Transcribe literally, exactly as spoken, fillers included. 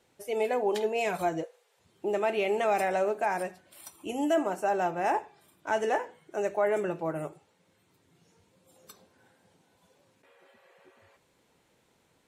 அரிசி ஒன்றுமே ஆகாது. இந்த மாதிரி எண்ணெய் வர அளவுக்கு அரைச்சி இந்த மசாலாவை அதில் அந்த குழம்புல போடணும்.